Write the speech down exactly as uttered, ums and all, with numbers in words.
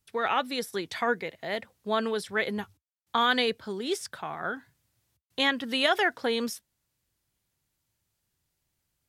were obviously targeted. One was written on a police car, and the other claims